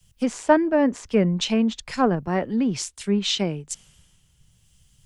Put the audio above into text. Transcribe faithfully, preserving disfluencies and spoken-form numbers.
His sunburnt skin changed color by at least three shades.